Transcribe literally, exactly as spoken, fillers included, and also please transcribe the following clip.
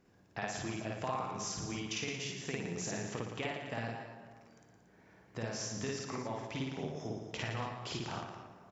As we advance, we change things and forget that there's this group of people who cannot keep up.